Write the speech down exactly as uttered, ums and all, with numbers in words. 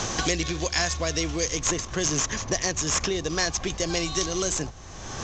Many people ask why they exist prisons. The answer is clear. The man speak that many didn't listen.